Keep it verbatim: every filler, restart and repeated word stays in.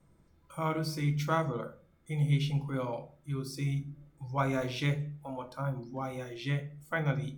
How to say traveler in Haitian Creole? You say voyager one more time. Voyager. Finally,